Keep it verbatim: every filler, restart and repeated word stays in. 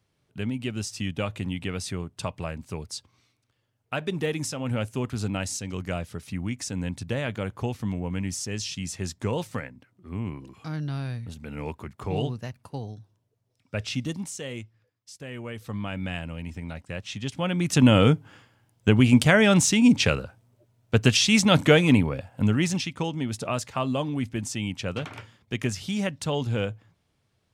Let me give this to you, Doc, and you give us your top-line thoughts. I've been dating someone who I thought was a nice single guy for a few weeks, and then today I got a call from a woman who says she's his girlfriend. Ooh. Oh, no. This has been an awkward call. Oh, that call. But she didn't say, stay away from my man or anything like that. She just wanted me to know that we can carry on seeing each other, but that she's not going anywhere. And the reason she called me was to ask how long we've been seeing each other, because he had told her